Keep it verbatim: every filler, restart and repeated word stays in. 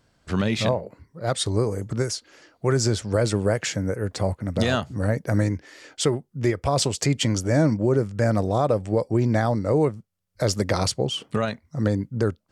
information. Oh, absolutely. But this, what is this resurrection that they're talking about? Yeah. Right. I mean, so the apostles' teachings then would have been a lot of what we now know of as the Gospels. Right. I mean, they're